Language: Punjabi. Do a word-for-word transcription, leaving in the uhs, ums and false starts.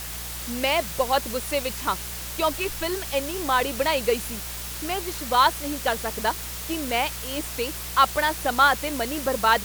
ਮੈਂ ਬਹੁਤ ਗੁੱਸੇ ਵਿੱਚ ਹਾਂ ਕਿਉਂਕਿ ਫ਼ਿਲਮ ਇੰਨੀ ਮਾੜੀ ਬਣਾਈ ਗਈ ਸੀ। ਮੈਂ ਵਿਸ਼ਵਾਸ ਨਹੀਂ ਕਰ ਸਕਦਾ ਕੀ ਮੈਂ ਇਸ 'ਤੇ ਆਪਣਾ ਸਮਾਂ ਅਤੇ ਮਨੀ ਬਰਬਾਦ